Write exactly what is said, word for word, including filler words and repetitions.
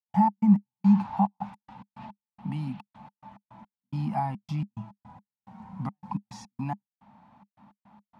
having a big heart, big, B I G, brightness, night.